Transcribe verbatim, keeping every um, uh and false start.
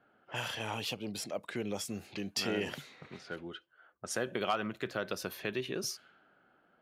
Ach ja, ich habe den ein bisschen abkühlen lassen, den Tee. Ja, das ist ja gut. Marcel hat mir gerade mitgeteilt, dass er fertig ist.